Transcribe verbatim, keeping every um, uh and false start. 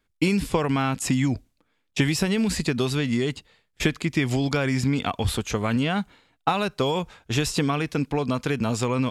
informáciu. Čiže vy sa nemusíte dozvedieť všetky tie vulgarizmy a osočovania, ale to, že ste mali ten plod natrieť na zeleno